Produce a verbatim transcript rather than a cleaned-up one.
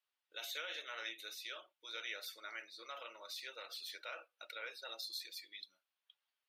La seva generalització posaria els fonaments d'una renovació de la societat a través de l'associacionisme.